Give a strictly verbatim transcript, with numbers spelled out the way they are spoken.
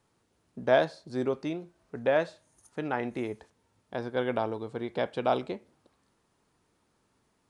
Dash zero तीन फिर dash फिर नाइन्टी एट ऐसे करके डालोगे। फिर ये कैप्चा डाल के